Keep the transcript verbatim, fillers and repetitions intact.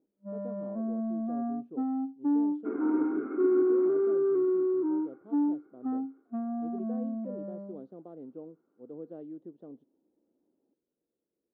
大家好，我是赵君硕。你现在收听的是美洲台战情室直播的 Podcast 版本。每个礼拜一跟礼拜四晚上八点钟，我都会在 YouTube 上